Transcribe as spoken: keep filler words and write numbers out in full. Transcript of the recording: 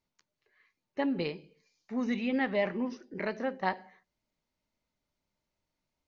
També podrien haver-nos retratat